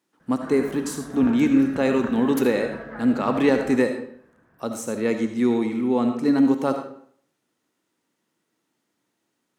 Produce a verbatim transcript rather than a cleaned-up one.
ಮತ್ತು ಫ್ರಿಡ್ಜ್ ಸುತ್ತಲೂ ನೀರು ನಿಲ್ತಾ ಇರೋದು ನೋಡಿದ್ರೆ ನಂಗೆ ಗಾಬರಿ ಆಗ್ತಿದೆ. ಅದು ಸರಿಯಾಗಿದೆಯೋ ಇಲ್ವೋ ಅಂತಲೇ ನಂಗೆ ಗೊತ್ತಾಗ